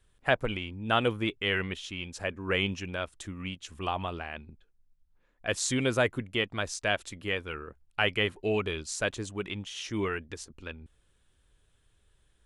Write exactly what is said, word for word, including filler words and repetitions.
Happily, none of the air machines had range enough to reach Vlamaland. As soon as I could get my staff together, I gave orders such as would ensure discipline.